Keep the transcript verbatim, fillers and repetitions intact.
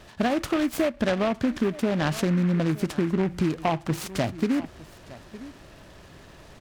Rajčković se prvo priključuje našoj minimalističkoj grupi Opus četiri,